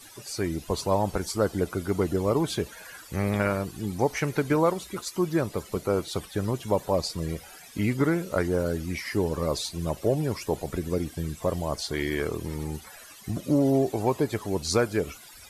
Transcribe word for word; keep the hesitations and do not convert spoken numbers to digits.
И, по словам председателя ка гэ бэ Беларуси, в общем-то, белорусских студентов пытаются втянуть в опасные игры. А я еще раз напомню, что по предварительной информации у вот этих вот задержек